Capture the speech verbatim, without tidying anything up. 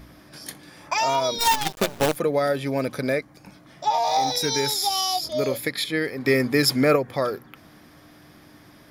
Um, you put both of the wires you want to connect into this little fixture, and then this metal part